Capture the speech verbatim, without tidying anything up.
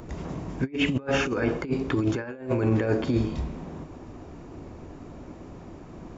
Which bus should I take to Jalan Mendaki?